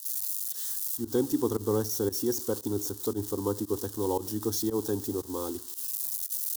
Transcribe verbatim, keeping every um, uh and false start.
Gli utenti potrebbero essere sia esperti nel settore informatico-tecnologico sia utenti normali.